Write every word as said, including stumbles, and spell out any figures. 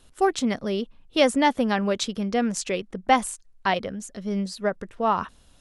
Fortunately, he has nothing on which he can demonstrate the best items of his repertoire.